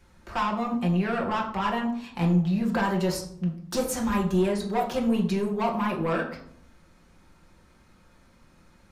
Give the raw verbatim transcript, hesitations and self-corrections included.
problem and you're at rock bottom and you've got to just get some ideas. What can we do? What might work?